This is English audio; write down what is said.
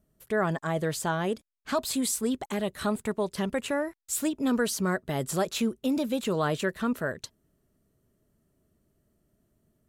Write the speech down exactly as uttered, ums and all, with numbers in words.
on either side helps you sleep at a comfortable temperature. Sleep Number Smart Beds let you individualize your comfort.